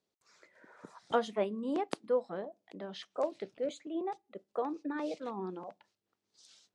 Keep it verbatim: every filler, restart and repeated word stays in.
As wy neat dogge, dan skoot de kustline de kant nei it lân op.